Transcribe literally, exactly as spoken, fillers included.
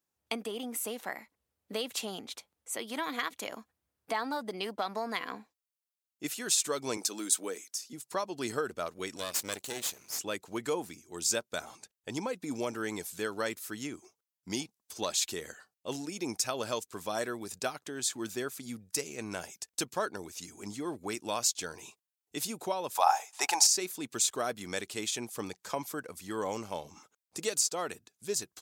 and dating safer. They've changed, so you don't have to. Download the new Bumble now. If you're struggling to lose weight, you've probably heard about weight loss medications like Wegovy or Zepbound, and you might be wondering if they're right for you. Meet PlushCare, a leading telehealth provider with doctors who are there for you day and night to partner with you in your weight loss journey. If you qualify, they can safely prescribe you medication from the comfort of your own home. To get started, visit